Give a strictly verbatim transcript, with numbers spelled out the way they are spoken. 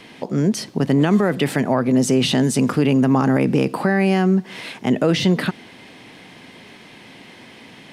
with a number of different organizations, including the Monterey Bay Aquarium and Ocean